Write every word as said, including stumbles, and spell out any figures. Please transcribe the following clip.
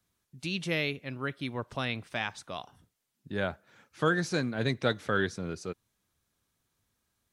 D J and Ricky were playing fast golf. Yeah. Ferguson, I think Doug Ferguson is a